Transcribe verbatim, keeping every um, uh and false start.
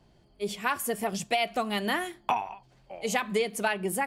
Ich hasse Verspätungen, ne? Oh, oh. Ich hab dir zwar gesagt,